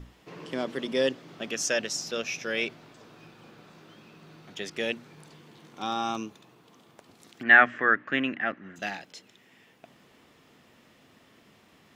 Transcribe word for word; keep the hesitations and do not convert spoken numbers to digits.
Came out pretty good. Like I said, it's still straight, which is good. Um, now for cleaning out that.